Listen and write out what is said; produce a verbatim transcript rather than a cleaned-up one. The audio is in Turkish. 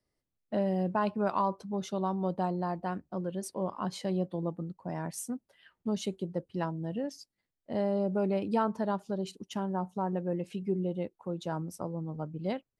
Ee, belki böyle altı boş olan modellerden alırız. O aşağıya dolabını koyarsın. Onu o şekilde planlarız. Ee, böyle yan taraflara işte uçan raflarla böyle figürleri koyacağımız alan olabilir.